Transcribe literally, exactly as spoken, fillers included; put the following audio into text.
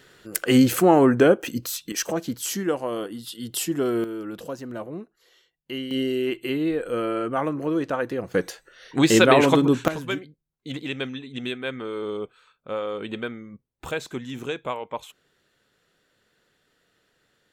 Et ils font un hold-up, ils t- je crois qu'ils tuent, leur, euh, ils, ils tuent le, le troisième larron, et, et euh, Marlon Brando est arrêté en fait. Oui, c'est et ça, mais je crois, que, je pense même, il, il est même, il est même, euh, euh, il est même presque livré par, par